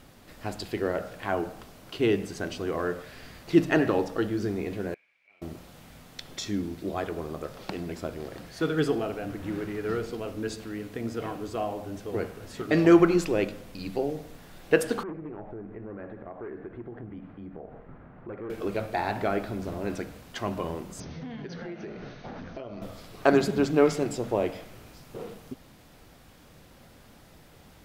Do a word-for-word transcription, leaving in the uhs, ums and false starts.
has to figure out how kids, essentially, or kids and adults are using the internet um, to lie to one another in an exciting way. So there is a lot of ambiguity, there is a lot of mystery and things that aren't resolved until right. a certain And point. Nobody's like evil. That's the crazy thing also in, in romantic opera, is that people can be evil. Like a, like a bad guy comes on and it's like trombones. It's crazy. Um, and there's, there's no sense of like,